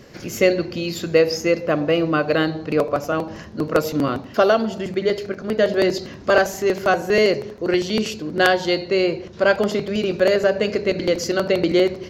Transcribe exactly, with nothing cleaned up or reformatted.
e sendo que isso deve ser também uma grande preocupação no próximo ano. Falamos dos bilhetes porque muitas vezes para se fazer o registro na A G T, para constituir empresa, tem que ter bilhete. Se não tem bilhete,